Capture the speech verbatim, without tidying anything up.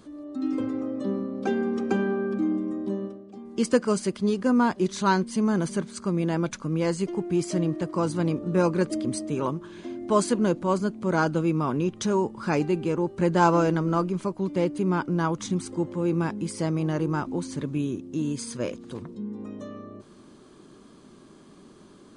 Istakao se knjigama i člancima na srpskom i nemačkom jeziku pisanim takozvanim beogradskim stilom. Posebno je poznat po radovima o Ničeu, Hajdegeru, predavao je na mnogim fakultetima, naučnim skupovima i seminarima u Srbiji i svetu.